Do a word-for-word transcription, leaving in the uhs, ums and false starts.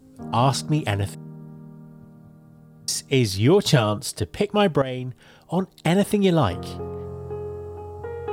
Ask Me Anything. This is your chance to pick my brain on anything you like.